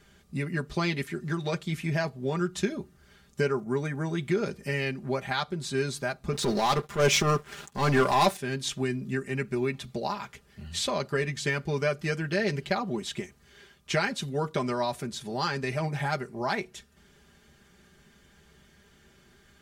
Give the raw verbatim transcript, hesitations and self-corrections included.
You're playing, if you're, you're lucky if you have one or two that are really, really good. And what happens is that puts a lot of pressure on your offense when your inability to block. Mm-hmm. You saw a great example of that the other day in the Cowboys game. Giants have worked on their offensive line. They don't have it right.